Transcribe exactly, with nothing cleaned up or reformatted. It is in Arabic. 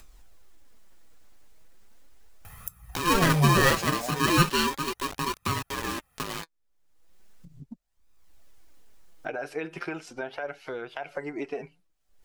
انا اسئلتي خلصت، انا مش عارف مش عارف اجيب ايه تاني.